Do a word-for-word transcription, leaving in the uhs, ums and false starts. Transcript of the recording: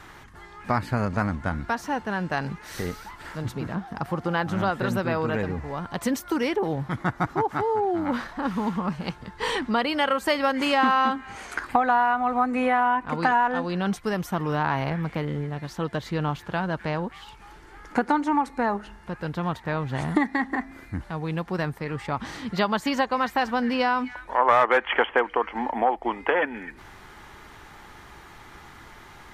Passa de tant en tant. Passa de tant en tant. Sí. Doncs mira, afortunats nosaltres de veure't en cua. Et sents torero? Uh-huh. Marina Rossell, bon dia. Hola, molt bon dia. Què avui, tal? Avui no ens podem saludar, eh, amb aquella salutació nostra de peus. Petons amb els peus. Petons amb els peus, eh? Avui no podem fer-ho, això. Jaume Sisa, com estàs? Bon dia. Hola, veig que esteu tots molt contents.